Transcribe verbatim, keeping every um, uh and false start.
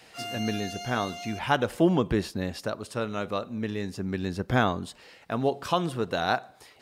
and millions of pounds. You had a former business that was turning over millions and millions of pounds. And what comes with that